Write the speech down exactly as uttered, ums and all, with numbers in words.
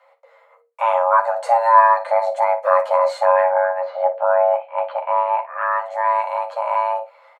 And welcome to the Crazy Dre Podcast Show, everyone. This is your boy, a k a. Andre, a k a.